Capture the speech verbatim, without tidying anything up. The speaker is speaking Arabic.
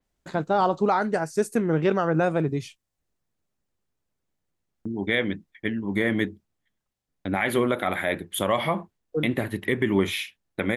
دخلتها على طول عندي على السيستم من غير ما اعمل لها فاليديشن. حلو جامد، حلو جامد. انا عايز اقول لك على حاجه بصراحه. انت هتتقبل وش تمام.